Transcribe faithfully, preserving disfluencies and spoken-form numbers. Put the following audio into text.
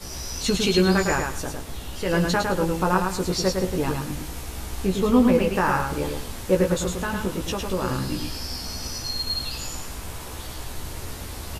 Si uccide una ragazza, si è lanciata da un palazzo di sette piani. Il suo nome era Italia e aveva soltanto diciotto anni.